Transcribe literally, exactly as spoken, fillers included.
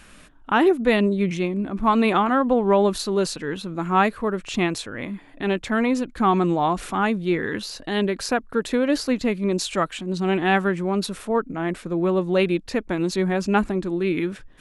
I have been, Eugene, upon the honorable roll of solicitors of the High Court of Chancery and attorneys at common law five years, and except gratuitously taking instructions on an average once a fortnight for the will of Lady Tippins, who has nothing to leave,